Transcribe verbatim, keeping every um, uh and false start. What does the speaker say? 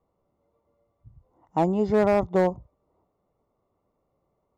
ани жирардо